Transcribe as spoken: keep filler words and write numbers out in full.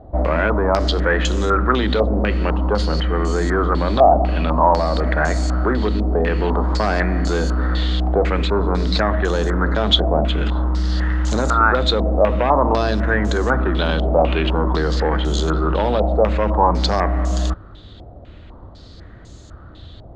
I had the observation that it really doesn't make much difference whether they use them or not in an all-out attack. We wouldn't be able to find the differences in calculating the consequences. And that's, that's a, a bottom line thing to recognize about these nuclear forces, is that all that stuff up on top